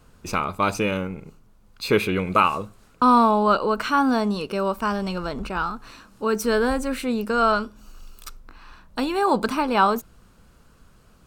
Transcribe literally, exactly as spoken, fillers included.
一下，发现确实用大了。哦，我我看了你给我发的那个文章，我觉得就是一个，呃，因为我不太了解，